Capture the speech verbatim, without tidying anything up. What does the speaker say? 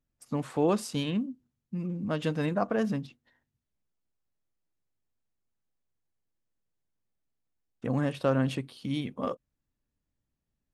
Se não for assim, não adianta nem dar presente. Tem um restaurante aqui. Ó,